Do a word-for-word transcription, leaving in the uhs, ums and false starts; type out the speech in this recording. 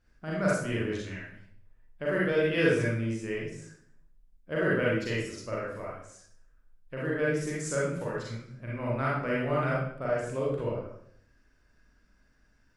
I must be a visionary. Everybody is in these days. Everybody chases butterflies. Everybody seeks sudden fortune and will not lay one up by slow toil.